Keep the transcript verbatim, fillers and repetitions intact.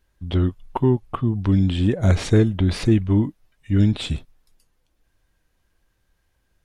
de Kokubunji à celle de Seibu Yūnchi.